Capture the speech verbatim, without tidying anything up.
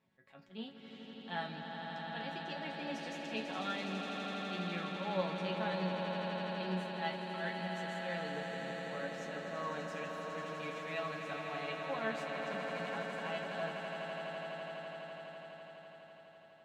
your company. Um, but I think the other thing is just take on in your role, take on things that aren't necessarily within the course. So go and sort of forge a new trail in some way, or start something outside of